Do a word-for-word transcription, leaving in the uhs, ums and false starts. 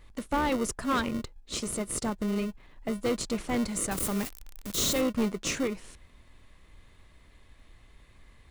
"The fire was kind," she said stubbornly, as though to defend herself from it. "It showed me the truth."